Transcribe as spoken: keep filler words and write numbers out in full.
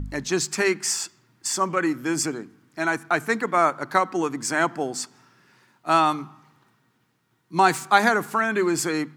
It just takes somebody visiting. And I, I think about a couple of examples. Um, my, I had a friend who was a